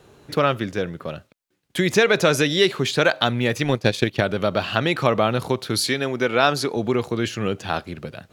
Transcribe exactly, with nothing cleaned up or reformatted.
تو هم فیلتر میکنن. توییتر به تازگی یک هشدار امنیتی منتشر کرده و به همه کاربران خود توصیه نموده رمز عبور خودشون رو تغییر بدن.